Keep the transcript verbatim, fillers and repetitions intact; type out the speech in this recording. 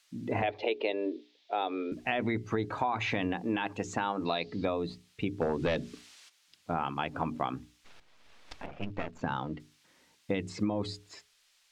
have taken um, every precaution not to sound like those people that um, I come from. I hate that sound. It's most